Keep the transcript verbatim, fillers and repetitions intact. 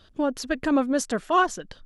What's become of Mister Fawcett?